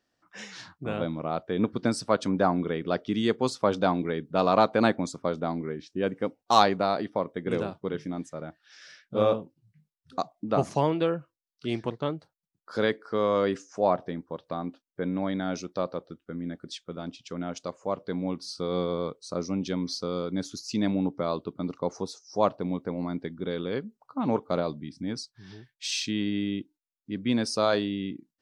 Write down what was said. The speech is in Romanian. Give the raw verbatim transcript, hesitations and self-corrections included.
Da. Avem rate, nu putem să facem downgrade. La chirie poți să faci downgrade, dar la rate n-ai cum să faci downgrade, știi? Adică ai, dar e foarte greu da. cu refinanțarea. Uh, uh, a, da. Co-founder e important? Cred că e foarte important. Pe noi ne-a ajutat, atât pe mine cât și pe Dan Ciceu, ne-a ajutat foarte mult să, să ajungem să ne susținem unul pe altul, pentru că au fost foarte multe momente grele, ca în oricare alt business. Uh-huh. Și e bine să ai